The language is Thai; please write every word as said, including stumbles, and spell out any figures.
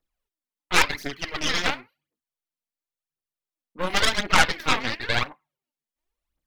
อ่านหนังสือพิมพ์วันนี้หรือยังรู้ไหมว่ามันกลายเป็นข่าวใหญ่ไปแล้ว